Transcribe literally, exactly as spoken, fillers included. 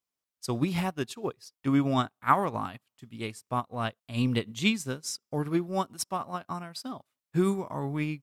So we have the choice. Do we want our life to be a spotlight aimed at Jesus, or do we want the spotlight on ourselves? Who are we